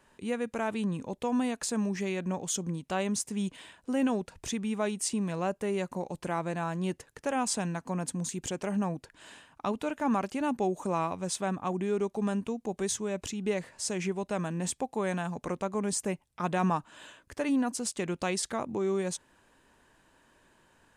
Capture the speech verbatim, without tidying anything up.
Je vyprávění o tom, jak se může jedno osobní tajemství linout přibývajícími lety jako otrávená nit, která se nakonec musí přetrhnout. Autorka Martina Pouchlá ve svém audiodokumentu popisuje příběh se životem nespokojeného protagonisty Adama, který na cestě do Thajska bojuje s